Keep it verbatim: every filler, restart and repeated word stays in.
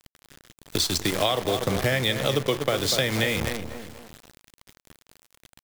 This is the Audible companion of the book by the same name.